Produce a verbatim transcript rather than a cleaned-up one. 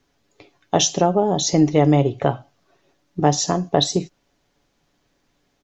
Es troba a Centreamèrica: vessant pacífic del riu Amazones.